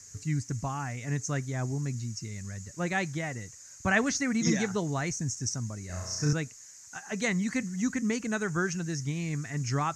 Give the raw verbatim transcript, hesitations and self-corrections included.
refuse to buy, and it's like, yeah, we'll make G T A and Red Dead. Like, I get it, but I wish they would even yeah. give the license to somebody else, because like, again, you could you could make another version of this game and drop